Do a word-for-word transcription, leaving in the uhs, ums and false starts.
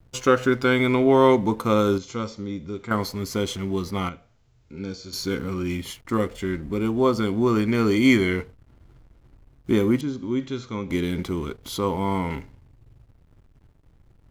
structure thing in the world, because trust me, the counseling session was not necessarily structured, but it wasn't willy-nilly either. Yeah, we just we just gonna get into it. So um